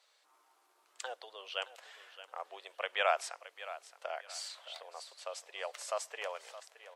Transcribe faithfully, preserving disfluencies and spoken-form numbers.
Оттуда уже будем пробираться. Так, что у нас тут со, стрел, со стрелами?